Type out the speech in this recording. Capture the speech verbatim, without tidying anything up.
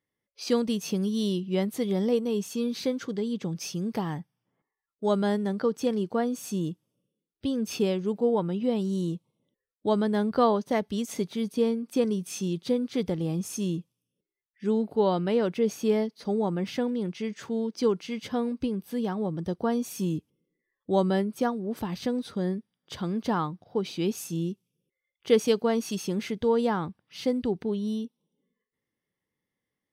兄弟情谊源自人类内心深处的一种情感，我们能够建立关系，并且如果我们愿意，我们能够在彼此之间建立起真挚的联系。如果没有这些从我们生命之初就支撑并滋养我们的关系，我们将无法生存、成长或学习。这些关系形式多样，深度不一。